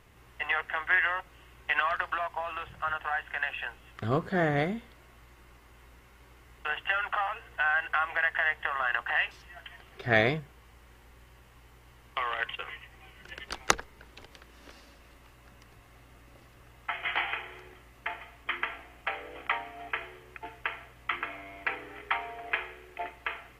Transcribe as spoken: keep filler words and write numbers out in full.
in your computer in order to block all those unauthorized connections. Okay. So stay on call, and I'm going to connect your line, okay? Okay. All right, sir.